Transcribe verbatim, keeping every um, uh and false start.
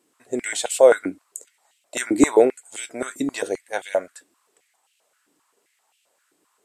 hindurch erfolgen. Die Umgebung wird nur indirekt erwärmt.